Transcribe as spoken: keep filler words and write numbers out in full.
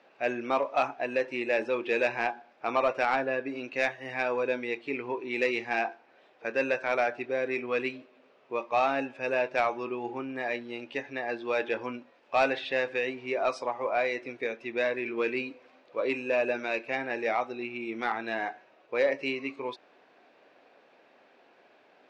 المرأة التي لا زوج لها أمر تعالى بإنكاحها ولم يكله إليها، فدلت على اعتبار الولي، وقال فلا تعضلوهن أن ينكحن أزواجهن. قال الشافعي هي أصرح آية في اعتبار الولي، وإلا لما كان لعضله معنى. ويأتي ذكر